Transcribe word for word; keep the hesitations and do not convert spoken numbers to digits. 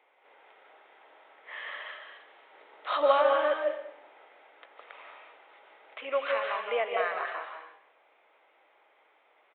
เพราะว่าที่ลูกค้าร้องเรียนมาอะค่ะ